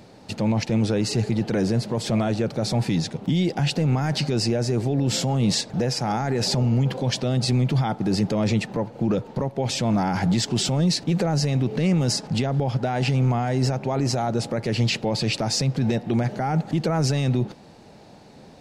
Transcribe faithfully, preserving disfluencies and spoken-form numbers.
Então nós temos aí cerca de trezentos profissionais de educação física. E as temáticas e as evoluções dessa área são muito constantes e muito rápidas. Então a gente procura proporcionar discussões e trazendo temas de abordagem mais atualizadas para que a gente possa estar sempre dentro do mercado e trazendo